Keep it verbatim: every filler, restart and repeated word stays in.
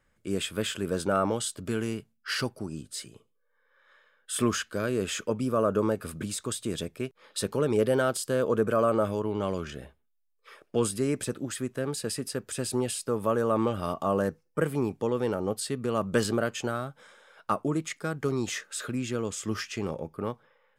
jež vešly ve známost, byly šokující. Služka, jež obývala domek v blízkosti řeky, se kolem jedenácté odebrala nahoru na lože. Později před úsvitem se sice přes město valila mlha, ale první polovina noci byla bezmračná a ulička, do níž schlíželo služčino okno,